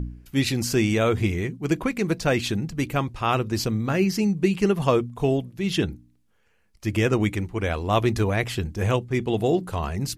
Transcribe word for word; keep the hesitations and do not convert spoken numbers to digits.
Vision C E O here with a quick invitation to become part of this amazing beacon of hope called Vision. Together we can put our love into action to help people of all kinds